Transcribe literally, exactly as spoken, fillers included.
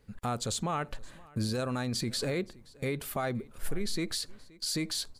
At sa Smart, zero nine six eight, eight five three six, six